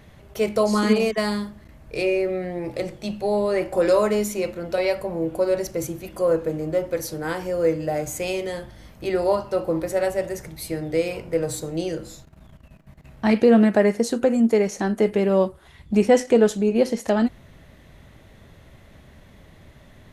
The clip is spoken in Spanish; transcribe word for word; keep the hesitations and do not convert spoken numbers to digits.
qué toma Sí, era, em, el tipo de colores, si de pronto había como un color específico dependiendo del personaje o de la escena. Y luego tocó empezar a hacer descripción de, de los sonidos. ay, pero me parece súper interesante, pero dices que los vídeos estaban